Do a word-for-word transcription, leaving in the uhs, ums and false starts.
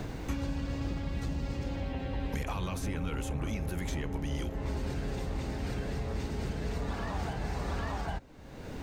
Med alla scener som du inte fick se på bio.